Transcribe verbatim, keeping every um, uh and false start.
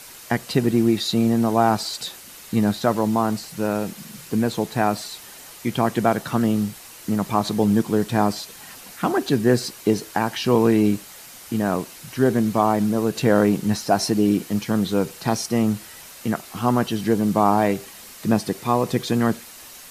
activity we've seen in the last, you know, several months, the the missile tests. You talked about a coming, you know, possible nuclear test. How much of this is actually, you know, driven by military necessity in terms of testing? You know, how much is driven by domestic politics in North